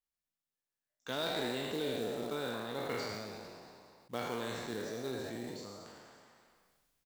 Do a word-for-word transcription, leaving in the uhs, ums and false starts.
Cada creyente lo interpreta de manera personal, bajo la inspiración del Espíritu Santo.